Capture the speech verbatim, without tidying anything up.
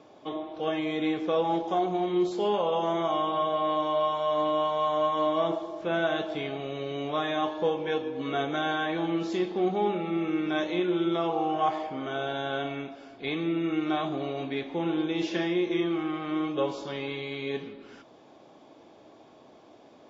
الطير فوقهم صافات ويقبضن ما يمسكهن إلا الرحمن إنه بكل شيء بصير.